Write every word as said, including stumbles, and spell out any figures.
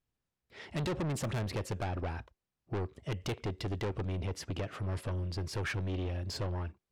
And dopamine sometimes gets a bad rap. We're addicted to the dopamine hits we get from our phones and social media and so on.